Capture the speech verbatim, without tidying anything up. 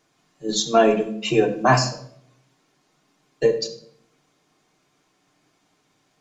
is made of pure matter that